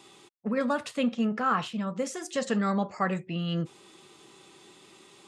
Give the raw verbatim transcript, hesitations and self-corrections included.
we're left thinking, gosh, you know, this is just a normal part of being